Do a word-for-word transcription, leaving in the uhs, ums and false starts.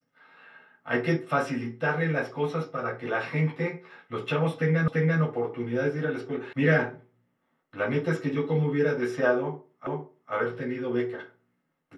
Hay que facilitarle las cosas para que la gente, los chavos tengan, tengan oportunidades de ir a la escuela. Mira, la neta es que yo como hubiera deseado haber tenido beca